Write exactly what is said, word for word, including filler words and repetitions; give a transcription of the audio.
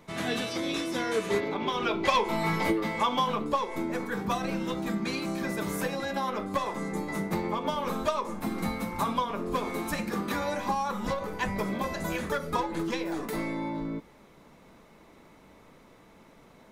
I'm on a boat, I'm on a boat. Everybody look at me cause I'm sailing on a boat. I'm on a boat, I'm on a boat. Take a good hard look at the mother every boat, yeah.